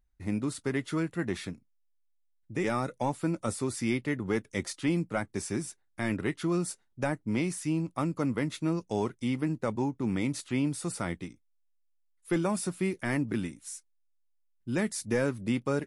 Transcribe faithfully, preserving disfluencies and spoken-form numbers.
Hindu spiritual tradition. They are often associated with extreme practices and rituals that may seem unconventional or even taboo to mainstream society. Philosophy and beliefs. Let's delve deeper